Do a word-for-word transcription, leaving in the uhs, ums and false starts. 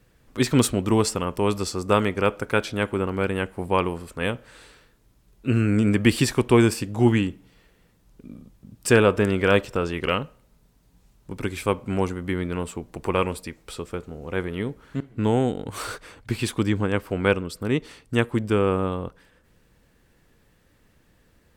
искам да съм от друга страна, т.е. да създам игра така, че някой да намери някакво value в нея. Не бих искал той да си губи целият ден играйки тази игра, въпреки че това може би би ми доносило популярност и съответно revenue, но бих искал да има някаква умерност, нали? Някой да